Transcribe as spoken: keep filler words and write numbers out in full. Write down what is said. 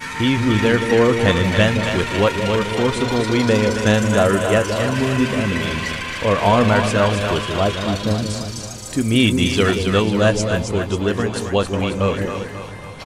He who therefore can invent with what more forcible we may offend our yet unwounded enemies, or arm ourselves with like defense, to me deserves no less than for deliverance what we owe.